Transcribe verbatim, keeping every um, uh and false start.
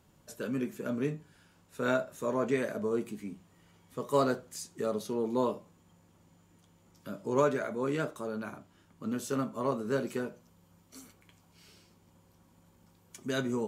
أستأمرك في أمر فراجع أبويك فيه. فقالت يا رسول الله أراجع أبويا؟ قال نعم. والنبي صلى الله عليه وسلم أراد ذلك بأبي هو